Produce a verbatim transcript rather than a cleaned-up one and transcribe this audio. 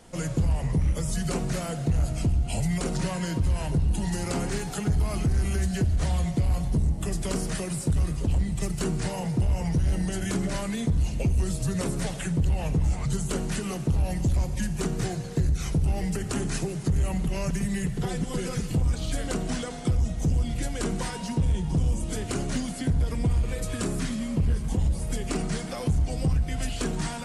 सीधा ब्लैक में हम न जाने दाम, तू मेरा एक लेगा ले लेंगे खानदान, करता स्कर स्कर हम करते बाम बाम, मैं मेरी नानी always been a fucking don, this that killer kong छाती पे ठोकते, बॉम्बे के छोकरे हम गाड़ी नहीं ठोकते, बादशाह में पुल अप करूँ खोल के मेरे बाजू में दोस्ते, टू सीटर मार लेते सीलिंग पे खोपते, देता उसको मोटिवेशन